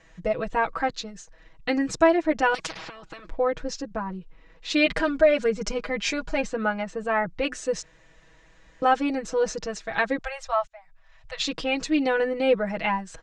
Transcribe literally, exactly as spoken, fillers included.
bit without crutches, and in spite of her delicate health and poor twisted body, she had come bravely to take her true place among us as our big sister, loving and solicitous for everybody's welfare, that she came to be known in the neighborhood as